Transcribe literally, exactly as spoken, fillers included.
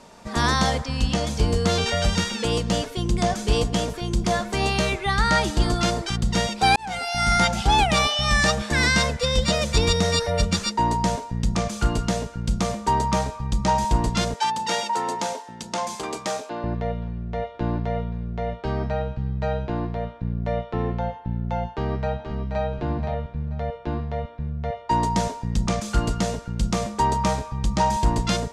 How do you do? Baby finger, baby finger, where are you? Here I am, here I am, how do you do?